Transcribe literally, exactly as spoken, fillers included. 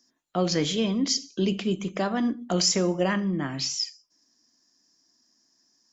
Els agents li criticaven el seu gran nas.